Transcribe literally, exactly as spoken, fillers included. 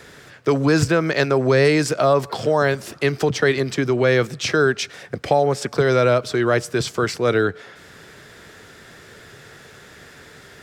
The wisdom and the ways of Corinth infiltrate into the way of the church, and Paul wants to clear that up, so he writes this first letter.